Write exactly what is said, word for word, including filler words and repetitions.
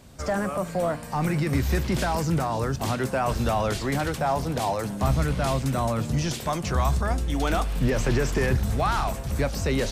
Done it before. I'm going to give you fifty thousand dollars, one hundred thousand dollars, three hundred thousand dollars, five hundred thousand dollars. You just bumped your offer up? You went up? Yes, I just did. Wow. You have to say yes.